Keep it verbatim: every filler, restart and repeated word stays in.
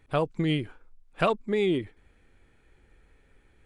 Help me! Help me!